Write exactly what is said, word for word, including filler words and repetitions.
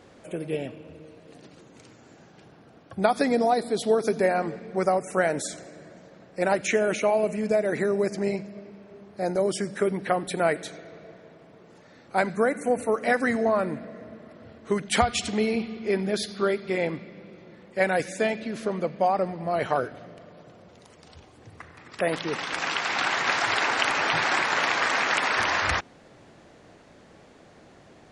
after the game. Nothing in life is worth a damn without friends, and I cherish all of you that are here with me and those who couldn't come tonight. I'm grateful for everyone who touched me in this great game, and I thank you from the bottom of my heart. Thank you.